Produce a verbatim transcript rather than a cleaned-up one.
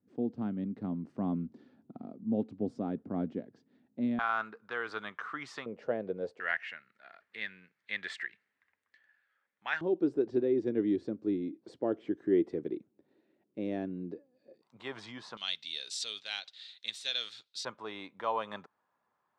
full-time income from uh, multiple side projects. And there's an increasing trend in this direction uh, in industry. My hope is that today's interview simply sparks your creativity and gives you some ideas so that instead of simply going and